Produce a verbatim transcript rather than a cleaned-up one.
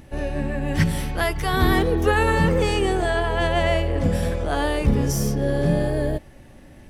Like I'm burning alive, like a sun.